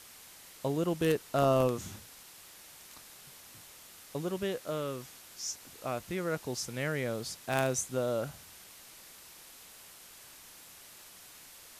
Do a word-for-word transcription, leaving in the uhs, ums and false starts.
a little bit of a little bit of uh, theoretical scenarios as the